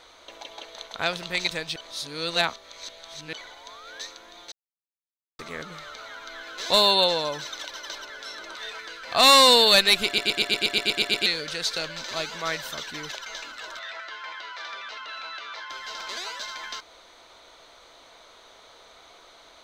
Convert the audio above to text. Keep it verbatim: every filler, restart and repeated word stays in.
I wasn't paying attention. So loud. Again. Whoa, whoa, whoa. Oh, and they can just um like mind fuck you.